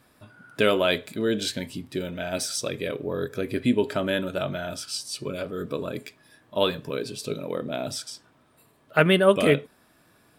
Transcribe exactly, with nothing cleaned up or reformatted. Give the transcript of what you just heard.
they're like, we're just going to keep doing masks like at work. Like if people come in without masks, it's whatever. But like all the employees are still going to wear masks. I mean, okay. But,